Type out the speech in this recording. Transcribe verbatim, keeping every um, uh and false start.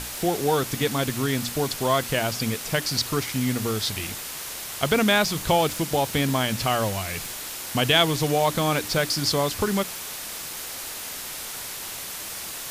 Fort Worth to get my degree in sports broadcasting at Texas Christian University. I've been a massive college football fan my entire life. My dad was a walk-on at Texas, so I was pretty much